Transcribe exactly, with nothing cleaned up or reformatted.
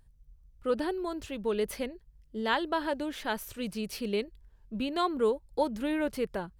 প্রধানমন্ত্রী বলেছেন, লাল বাহাদুর শাস্ত্রীজি ছিলেন বিনম্র ও দৃঢ়চেতা।